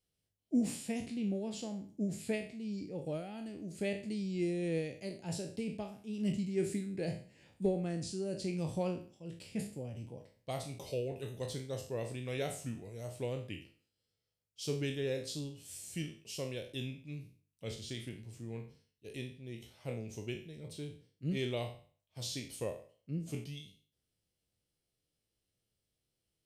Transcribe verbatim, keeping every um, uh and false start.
ufattelig morsom, ufattelig rørende, ufattelig, øh, al, altså det er bare en af de der film, der, hvor man sidder og tænker, hold, hold kæft, hvor er det godt. Bare sådan kort, jeg kunne godt tænke dig at spørge, fordi når jeg flyver, jeg har fløjet en del, så vælger jeg altid film, som jeg enten, når jeg skal se film på flyveren, jeg enten ikke har nogen forventninger til, mm. eller har set før. Mm. Fordi